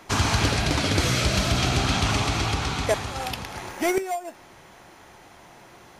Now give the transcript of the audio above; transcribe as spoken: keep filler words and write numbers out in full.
Give me all your...